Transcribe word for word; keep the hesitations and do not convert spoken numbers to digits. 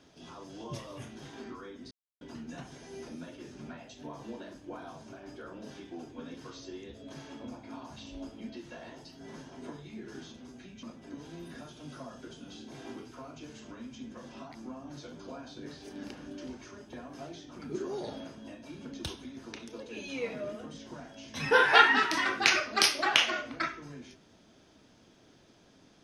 I love to create nothing and make it magical. I want that wow factor. I want people, when they first see it, oh my gosh, you did that? For years, Pete's a booming custom car business with projects ranging from hot rods and classics to a tricked out ice cream cool. truck and even to a vehicle he built entirely from scratch.